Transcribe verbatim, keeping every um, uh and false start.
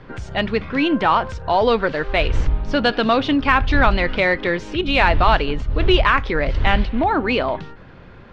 and with green dots all over their face, so that the motion capture on their characters' C G I bodies would be accurate and more real.